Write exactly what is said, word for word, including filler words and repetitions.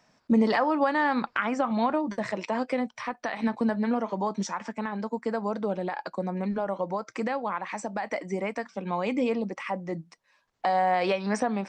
من الاول وانا عايزه عماره ودخلتها. كانت حتى احنا كنا بنملى رغبات، مش عارفه كان عندكم كده برضو ولا لا. كنا بنملى رغبات كده، وعلى حسب بقى تقديراتك في المواد هي اللي بتحدد. آه يعني مثلا ما